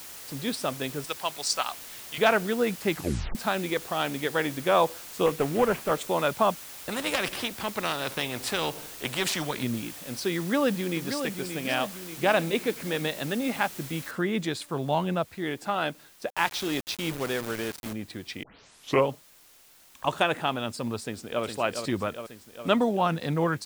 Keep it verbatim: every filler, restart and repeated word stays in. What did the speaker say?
and do something because the pump will stop. You got to really take time to get primed, to get ready to go, so that the water starts flowing out of the pump. And then you got to keep pumping on that thing until it gives you what you need. And so you really do need to really stick this thing out. You got to make a commitment, and then you have to be courageous for a long enough period of time to actually achieve whatever it is you need to achieve. So I'll kind of comment on some of those things in the other slides too. But number one, in order